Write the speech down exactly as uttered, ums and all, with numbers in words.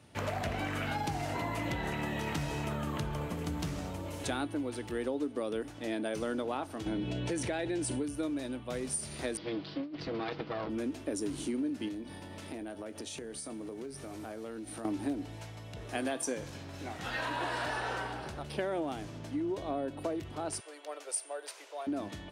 Jonathan was a great older brother, and I learned a lot from him. His guidance, wisdom, and advice has been key to my development as a human being, and I'd like to share some of the wisdom I learned from him. And that's it. No. Caroline, you are quite possibly one of the smartest people I know.